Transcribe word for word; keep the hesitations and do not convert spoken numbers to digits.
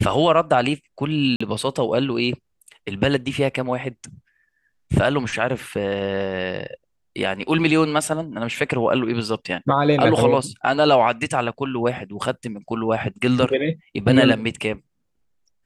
فهو رد عليه بكل بساطة وقال له ايه، البلد دي فيها كام واحد؟ فقال له مش عارف، آه، يعني قول مليون مثلا، انا مش فاكر هو قال له ايه بالظبط يعني. ما علينا، قال له تمام. خلاص انا لو عديت على كل واحد وخدت من كل واحد جلدر، جنيه. يبقى انا مم. لميت كام؟